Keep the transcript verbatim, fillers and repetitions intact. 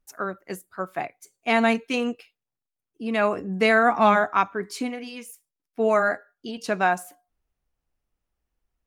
earth is perfect. And I think, you know, there are opportunities for each of us